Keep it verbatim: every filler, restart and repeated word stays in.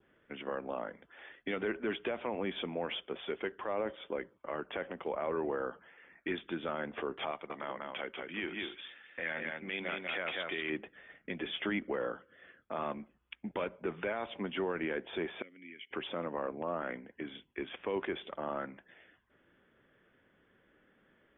our line. You know, there, there's definitely some more specific products, like our technical outerwear is designed for top of the mountain type of use, use. And, and may not cascade into streetwear. Um, but the vast majority, I'd say seventy-ish percent of our line is, is focused on